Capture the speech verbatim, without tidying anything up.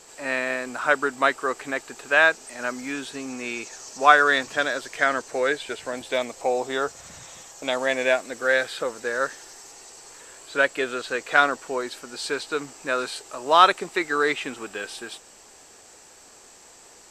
and the hybrid micro connected to that, and I'm using the wire antenna as a counterpoise. Just runs down the pole here, and I ran it out in the grass over there. So that gives us a counterpoise for the system. Now there's a lot of configurations with this. There's